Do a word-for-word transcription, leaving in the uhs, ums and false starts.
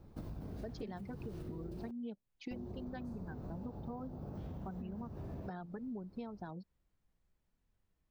vẫn chỉ làm theo kiểu doanh nghiệp chuyên kinh doanh về mảng giáo dục thôi. Còn nếu mà bà vẫn muốn theo giáo